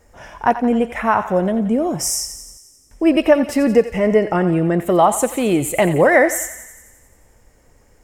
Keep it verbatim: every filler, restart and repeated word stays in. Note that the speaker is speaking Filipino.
At nilikha ako ng Diyos. We become too dependent on human philosophies, and worse,